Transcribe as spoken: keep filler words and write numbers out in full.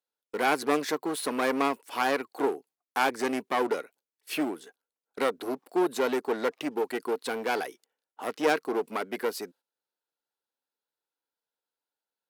राजवंशको समयमा फायर क्रो, आगजनी पाउडर, फ्युज र धूपको जलेको लट्ठी बोकेको चङ्गालाई हतियारको रूपमा विकसित